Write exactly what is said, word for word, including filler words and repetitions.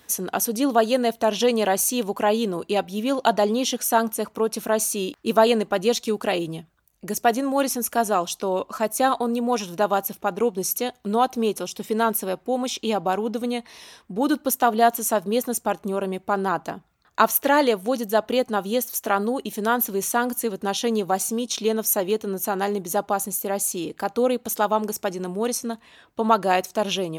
осудил военное вторжение России в Украину и объявил о дальнейших санкциях против России и военной поддержке Украине. Господин Моррисон сказал, что, хотя он не может вдаваться в подробности, но отметил, что финансовая помощь и оборудование будут поставляться совместно с партнерами по НАТО. Австралия вводит запрет на въезд в страну и финансовые санкции в отношении восьми членов Совета национальной безопасности России, которые, по словам господина Моррисона, помогают вторжению.